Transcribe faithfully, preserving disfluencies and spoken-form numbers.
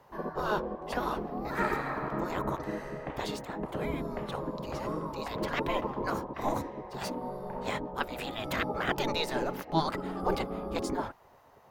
Ah, so, woher kommt? Das ist da drüben, so, diese, diese Treppe, noch hoch. Das, ja, und wie viele Etappen hat denn diese Hüpfburg? Und jetzt noch